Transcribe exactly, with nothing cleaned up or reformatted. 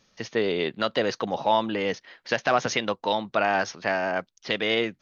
este, no te ves como homeless, o sea, estabas haciendo compras, o sea, se ve